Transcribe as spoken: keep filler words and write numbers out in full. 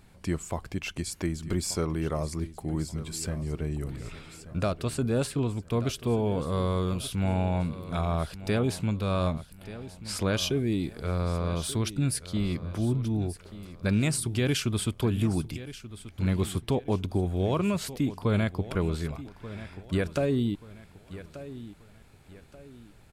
Tio faktički ste izbrisali razliku između seniora i juniora. Da, to se desilo zbog toga što uh, smo, uh, hteli smo da slashevi uh, suštinski budu, da ne sugerišu da su to ljudi, nego su to odgovornosti koje neko preuzima. Jer taj